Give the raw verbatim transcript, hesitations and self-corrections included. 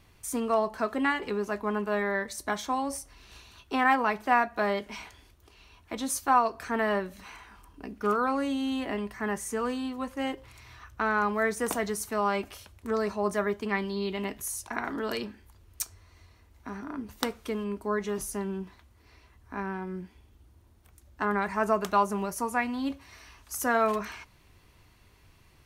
single coconut. It was like one of their specials, and I liked that, but I just felt kind of like girly and kind of silly with it. Um, whereas this, I just feel like really holds everything I need, and it's um, really um, thick and gorgeous, and um, I don't know, it has all the bells and whistles I need. So